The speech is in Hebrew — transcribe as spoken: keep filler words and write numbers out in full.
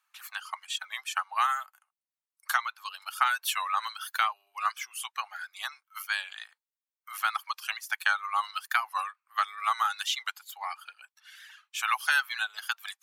לפני חמש שנים שאמרה כמה דברים. אחד, שעולם המחקר הוא עולם שהוא סופר מעניין, ו... ואנחנו מתחילים להסתכל על עולם המחקר ועל, ועל עולם האנשים בתצורה אחרת. שלא חייבים ללכת